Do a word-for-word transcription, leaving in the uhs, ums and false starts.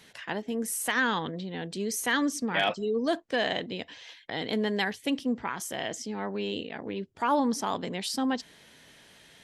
how do things sound? You know, do you sound smart? Yep. Do you look good? You know, and, and then their thinking process, you know, are we, are we problem solving? There's so much